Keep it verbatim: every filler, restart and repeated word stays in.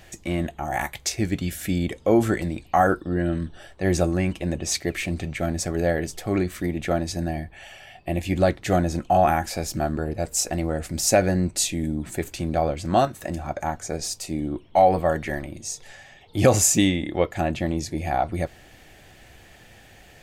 in our activity feed over in the art room. There's a link in the description to join us over there. It is totally free to join us in there. And if you'd like to join as an all-access member, that's anywhere from seven dollars to fifteen dollars a month, and you'll have access to all of our journeys. You'll see what kind of journeys we have. We have